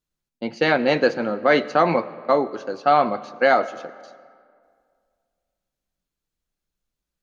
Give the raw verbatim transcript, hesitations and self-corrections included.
ning see on nende sõnul vaid sammuke kaugusel saamaks reaalsuseks.